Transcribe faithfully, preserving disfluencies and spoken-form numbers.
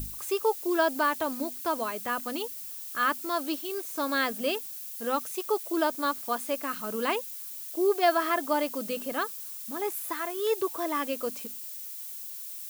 रक्सीको कुलतबाट मुक्त भए तापनि आत्मविहीन समाजले रक्सीको कुलतमा फँसेकाहरूलाई कुव्यवहार गरेको देखेर मलाई साह्रै दुःख लागेको थियो।